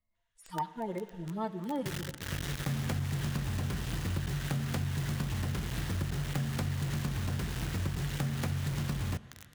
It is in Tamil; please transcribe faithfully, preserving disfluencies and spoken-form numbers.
சாப்பாடு பிரமாதமா இருக்குது.